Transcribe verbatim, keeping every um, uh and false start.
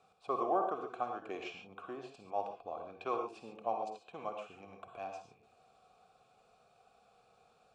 So the work of the congregation increased and multiplied until it seemed almost too much for human capacity.